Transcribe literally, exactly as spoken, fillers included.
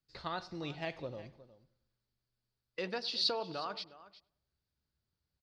constantly heckling him. And that's just so obnoxious.